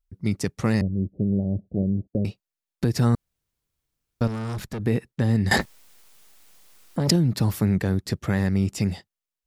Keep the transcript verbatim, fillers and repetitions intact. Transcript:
me to prayer meeting last Wednesday, but I laughed a bit then. I don't often go to prayer meeting,